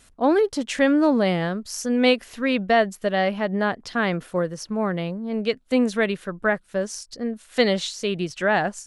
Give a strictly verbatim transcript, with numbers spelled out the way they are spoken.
only to trim the lamps and make three beds that I had not time for this morning, and get things ready for breakfast, and finish Sadie's dress.